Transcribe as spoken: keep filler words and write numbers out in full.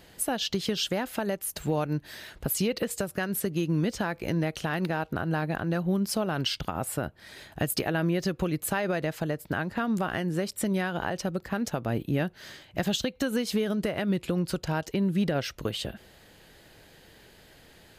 Messerstiche schwer verletzt worden. Passiert ist das Ganze gegen Mittag in der Kleingartenanlage an der Hohenzollernstraße. Als die alarmierte Polizei bei der Verletzten ankam, war ein sechzehn Jahre alter Bekannter bei ihr. Er verstrickte sich während der Ermittlungen zur Tat in Widersprüche.